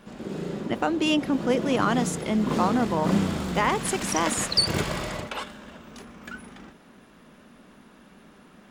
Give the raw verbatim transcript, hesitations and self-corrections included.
And if I'm being completely honest and vulnerable, that's success.